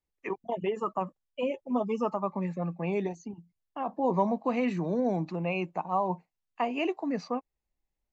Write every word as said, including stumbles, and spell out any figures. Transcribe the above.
Eu, uma vez eu tava, é, uma vez eu tava conversando com ele assim, ah, pô, vamos correr junto, né, e tal. Aí ele começou